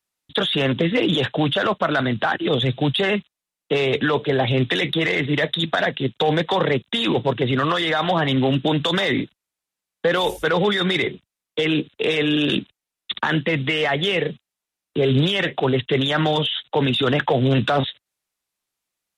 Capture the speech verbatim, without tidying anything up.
siéntese y escucha a los parlamentarios, escuche eh, lo que la gente le quiere decir aquí para que tome correctivos, porque si no, no llegamos a ningún punto medio. Pero, pero Julio, mire, el, el, antes de ayer, el miércoles, teníamos comisiones conjuntas